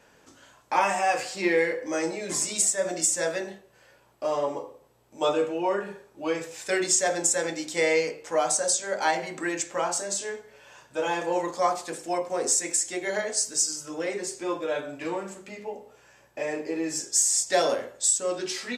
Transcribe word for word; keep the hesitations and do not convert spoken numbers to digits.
I have here my new Z seventy-seven um, motherboard with thirty-seven seventy K processor, Ivy Bridge processor that I have overclocked to four point six gigahertz. This is the latest build that I've been doing for people, and it is stellar. So the treat